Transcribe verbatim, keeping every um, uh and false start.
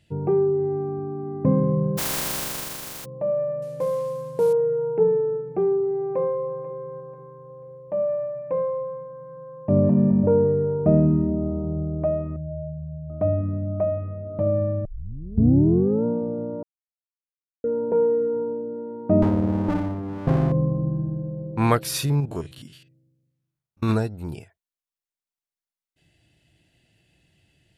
Максим Горький. На дне.